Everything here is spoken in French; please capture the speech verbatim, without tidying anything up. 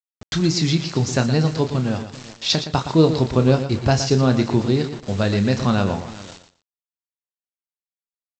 tous les sujets qui concernent les entrepreneurs. Chaque parcours d'entrepreneur est passionnant à découvrir, on va les mettre en avant.